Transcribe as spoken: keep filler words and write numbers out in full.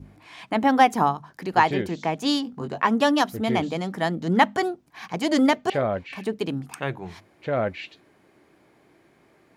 남편과 저 그리고 아들 둘까지 모두 안경이 없으면 안 되는 그런 눈 나쁜 아주 눈 나쁜 가족들입니다. 아이고.